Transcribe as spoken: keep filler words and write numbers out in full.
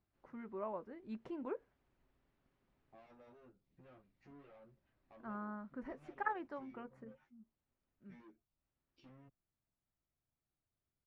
굴 뭐라고 하지? 익힌 굴? 아, 나는 그냥 귤 안, 안 먹어. 아, 그 색- 안 먹어. 식감이 좀 그, 그렇지. 음. 그, 김,